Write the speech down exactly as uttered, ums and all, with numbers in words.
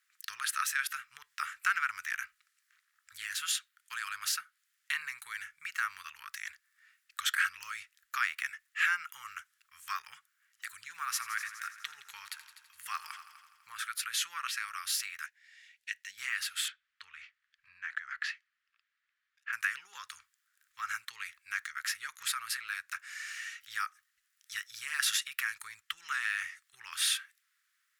tollaista asioista, mutta tämän verran mä tiedän. Jeesus oli olemassa ennen kuin mitään muuta luotiin, koska hän loi kaiken. Hän on valo. Ja kun Jumala sanoi, että tulkoot valo, mä uskon, että se oli suora seuraus siitä, että Jeesus tuli näkyväksi. Häntä ei luotu, vaan hän tuli näkyväksi. Joku sanoi silleen, että ja, ja Jeesus ikään kuin tulee ulos